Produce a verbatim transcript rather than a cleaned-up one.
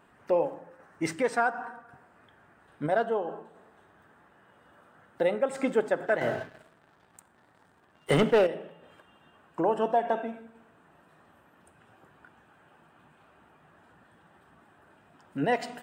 तो इसके साथ मेरा जो ट्रेंगल्स की जो चैप्टर है यहीं पे क्लोज होता है टॉपिक। नेक्स्ट